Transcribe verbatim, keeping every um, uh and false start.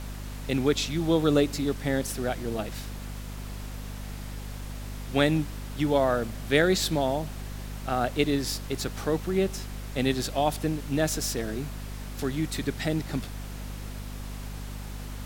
in which you will relate to your parents throughout your life. When you are very small, uh, it is it's appropriate and it is often necessary for you to depend completely